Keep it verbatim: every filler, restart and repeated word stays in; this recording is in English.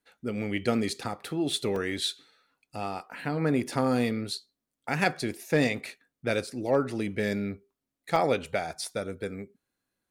that when we've done these top tool stories, uh, how many times I have to think that it's largely been college bats that have been